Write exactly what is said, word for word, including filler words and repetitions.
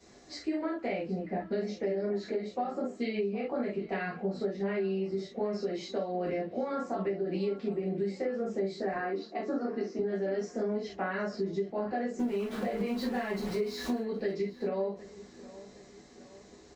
Que uma técnica. Nós esperamos que eles possam se reconectar com suas raízes, com a sua história, com a sabedoria que vem dos seus ancestrais. Essas oficinas, elas são espaços de fortalecimento da identidade, de escuta, de troca.